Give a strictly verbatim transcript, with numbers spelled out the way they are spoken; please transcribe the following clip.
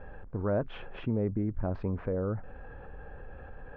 The wretch, she may be passing fair,